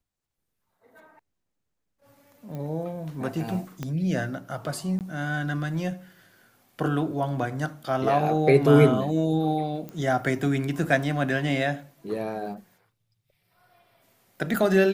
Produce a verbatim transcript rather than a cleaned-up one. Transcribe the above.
Oh, berarti itu Mm-mm. ini ya, na- apa sih eh, namanya? Perlu uang banyak kalau Ya, pay to win. mau ya pay to win gitu kan ya modelnya ya. Ya, Tapi kalau